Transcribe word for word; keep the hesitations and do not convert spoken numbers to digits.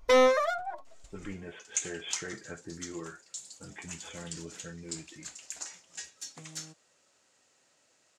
The Venus stares straight at the viewer, unconcerned with her nudity.